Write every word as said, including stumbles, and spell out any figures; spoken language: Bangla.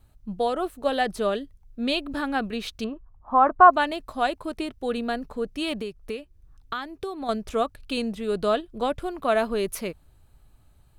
বরফ গলা জল, মেঘভাঙা বৃষ্টি, হড়পা বাণে ক্ষয়ক্ষতির পরিমাণ খতিয়ে দেখতে আন্তঃমন্ত্রক কেন্দ্রীয় দল গঠন করা হয়েছে।